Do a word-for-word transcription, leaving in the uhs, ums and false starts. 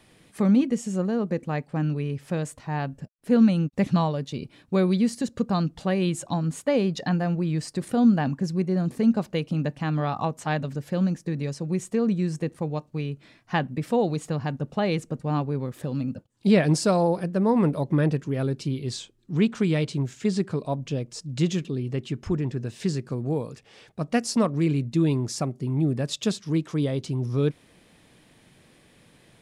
For me, this is a little bit like when we first had filming technology, where we used to put on plays on stage and then we used to film them because we didn't think of taking the camera outside of the filming studio. So we still used it for what we had before. We still had the plays, but while we were filming them. Yeah, and so at the moment, augmented reality is recreating physical objects digitally that you put into the physical world. But that's not really doing something new. That's just recreating virtual.